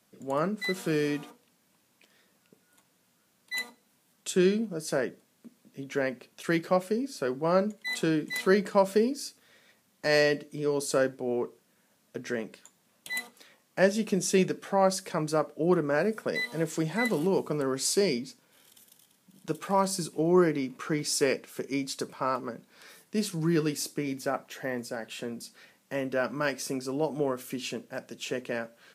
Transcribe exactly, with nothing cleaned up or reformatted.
One for food. Two, let's say he drank three coffees. So one, two, three coffees. And he also bought a drink. As you can see, the price comes up automatically. And if we have a look on the receipt, the price is already preset for each department. This really speeds up transactions and uh, makes things a lot more efficient at the checkout.